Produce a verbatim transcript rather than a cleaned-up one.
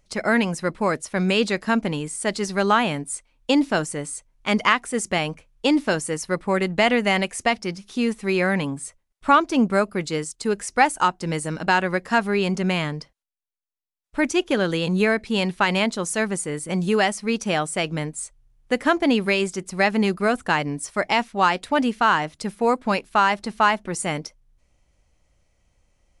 to earnings reports from major companies such as Reliance, Infosys, and Axis Bank. Infosys reported better than expected Q three earnings, prompting brokerages to express optimism about a recovery in demand, particularly in European financial services and U S retail segments. The company raised its revenue growth guidance for F Y twenty-five to four point five to five percent,